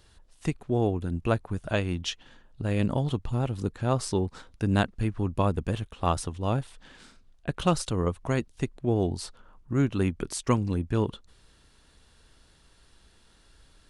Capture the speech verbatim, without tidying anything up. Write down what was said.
Thick-walled and black with age, lay an older part of the castle than that peopled by the better class of life, a cluster of great thick walls, rudely but strongly built.